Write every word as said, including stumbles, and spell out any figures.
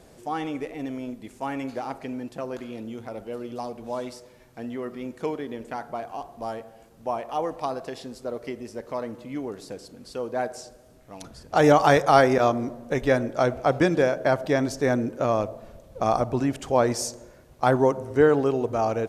Defining the enemy, defining the Afghan mentality, and you had a very loud voice, and you were being quoted, in fact, by, uh, by, by our politicians that, okay, this is according to your assessment. So that's what I want to say. I, I, I um, again, I've, I've been to Afghanistan, uh, uh, I believe, twice. I wrote very little about it.